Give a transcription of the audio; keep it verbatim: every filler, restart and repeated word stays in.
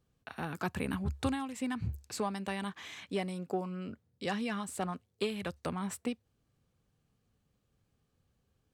ää, Katriina Huttunen oli siinä suomentajana. Ja niin kuin Yahya Hassan on ehdottomasti